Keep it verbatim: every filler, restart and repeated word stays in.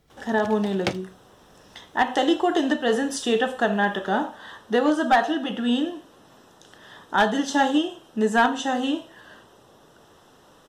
खराब होने लगी. At Talikot in the present state of Karnataka, there was a battle between Adil Shahi, Nizam Shahi,